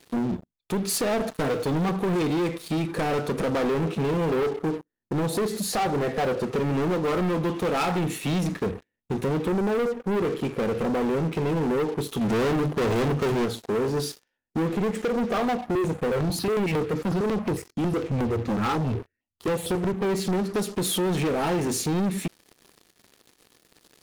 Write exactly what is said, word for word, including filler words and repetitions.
Tudo certo, cara. Tô numa correria aqui, cara. Tô trabalhando que nem um louco. Eu não sei se tu sabe, né, cara? Eu tô terminando agora o meu doutorado em física. Então eu tô numa loucura aqui, cara. Trabalhando que nem um louco, estudando, correndo com as minhas coisas. E eu queria te perguntar uma coisa, cara. Eu não sei, eu tô fazendo uma pesquisa pro meu doutorado que é sobre o conhecimento das pessoas gerais, assim, enfim.